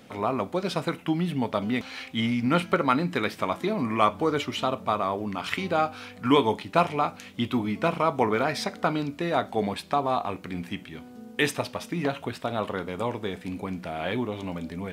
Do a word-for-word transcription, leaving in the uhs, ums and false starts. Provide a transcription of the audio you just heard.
Lo puedes hacer tú mismo también y no es permanente la instalación, la puedes usar para una gira, luego quitarla y tu guitarra volverá exactamente a como estaba al principio. Estas pastillas cuestan alrededor de cincuenta euros noventa y nueve.